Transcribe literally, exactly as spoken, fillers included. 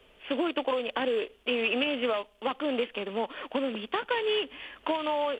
すごいところにあるっていうイメージは湧くんですけれども、この三鷹にこの